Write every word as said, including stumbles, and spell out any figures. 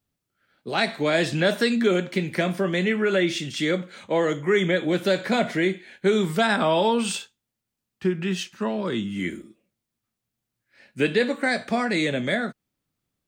Likewise, nothing good can come from any relationship or agreement with a country who vows to destroy you. The Democrat Party in America